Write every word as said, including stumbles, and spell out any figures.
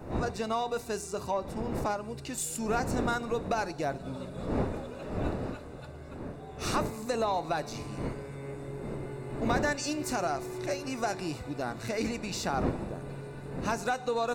و جناب فزه خاتون فرمود که صورت من رو برگردونید. حولا وجهی. اومدن این طرف، خیلی وقیح بودن، خیلی بی‌شرم بودن. حضرت دوباره